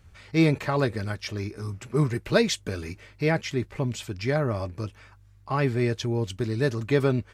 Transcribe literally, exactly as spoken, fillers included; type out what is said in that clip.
Ian Callaghan, actually, who, who replaced Billy, he actually plumps for Gerard, but I veer towards Billy Little, given